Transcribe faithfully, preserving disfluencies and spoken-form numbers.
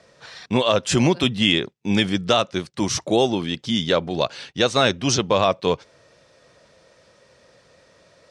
Ну, а чому тоді не віддати в ту школу, в якій я була? Я знаю дуже багато